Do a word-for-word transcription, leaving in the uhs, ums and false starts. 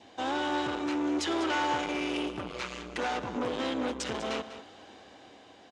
เท่าไรกลับเหมือนว่าเธอ